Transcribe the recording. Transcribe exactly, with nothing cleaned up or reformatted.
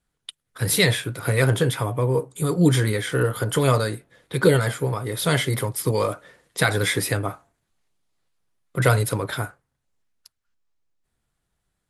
很现实的，很也很正常吧。包括因为物质也是很重要的，对个人来说嘛，也算是一种自我价值的实现吧。不知道你怎么看？